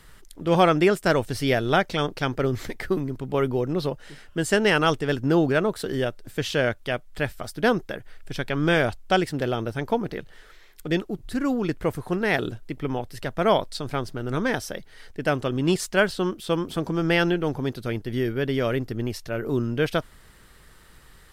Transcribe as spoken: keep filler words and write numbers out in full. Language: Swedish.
Då har han dels det här officiella, klampar runt med kungen på Borggården och så. Men sen är han alltid väldigt noggrann också i att försöka träffa studenter. Försöka möta liksom det landet han kommer till. Och det är en otroligt professionell diplomatisk apparat som fransmännen har med sig. Det är ett antal ministrar som, som, som kommer med nu. De kommer inte ta intervjuer, det gör inte ministrar under stat-